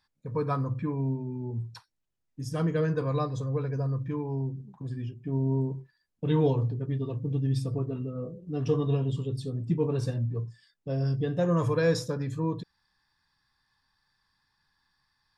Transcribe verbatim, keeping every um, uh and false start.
che poi danno più, islamicamente parlando, sono quelle che danno più, come si dice, più reward, capito, dal punto di vista poi del, nel giorno della risurrezione. Tipo, per esempio, eh, piantare una foresta di frutti